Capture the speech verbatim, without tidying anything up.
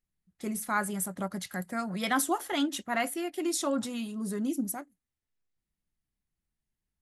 que eles fazem essa troca de cartão, e é na sua frente, parece aquele show de ilusionismo, sabe?